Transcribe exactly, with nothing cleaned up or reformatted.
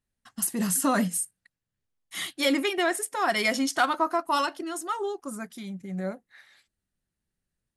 aspirações. E ele vendeu essa história. E a gente toma Coca-Cola que nem os malucos aqui, entendeu?